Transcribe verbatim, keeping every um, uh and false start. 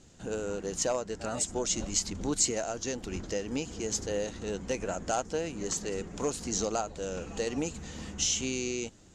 Rețeaua de transport și distribuție a agentului termic este degradată, este prost izolată termic și